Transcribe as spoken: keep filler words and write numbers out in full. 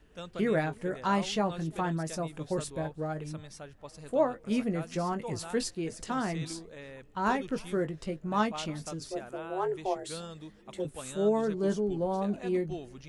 Hereafter I shall confine myself to horseback riding, for even if John is frisky at times, I prefer to take my chances with the one horse to four little long-eared